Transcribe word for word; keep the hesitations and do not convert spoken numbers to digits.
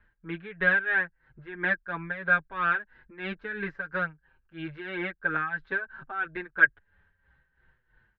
मिगी डर ऐ जे में कम्मै दा भार नेईं झल्ली सकङ की जे एह् क्लास च हर दिन कट्ठ